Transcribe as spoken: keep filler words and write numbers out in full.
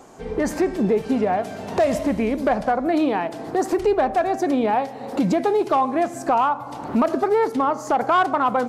स्थिति देखी जाए तो स्थिति बेहतर नहीं आए। स्थिति बेहतर ऐसे नहीं आए कि जितनी कांग्रेस का मध्य प्रदेश में सरकार बनावे